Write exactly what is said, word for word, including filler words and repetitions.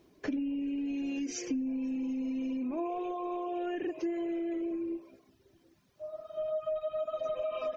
Christi morte,